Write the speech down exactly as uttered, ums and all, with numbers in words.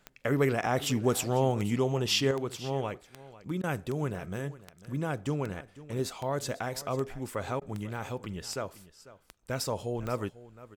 everybody to ask you what's wrong and you don't want to share what's wrong. Like, we not doing that, man. We not doing that. And it's hard to ask other people for help when you're not helping yourself. That's a whole nother